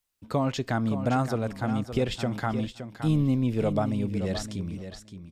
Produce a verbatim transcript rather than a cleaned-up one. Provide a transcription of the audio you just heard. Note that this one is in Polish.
kolczykami, bransoletkami, pierścionkami i innymi wyrobami jubilerskimi.